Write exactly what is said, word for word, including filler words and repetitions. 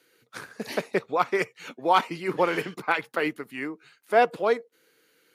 why? Why you want an Impact pay per view? Fair point.